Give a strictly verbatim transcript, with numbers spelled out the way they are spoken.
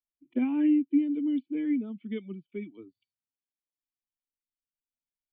guy at the end of Mercenary. Now I'm forgetting what his fate was.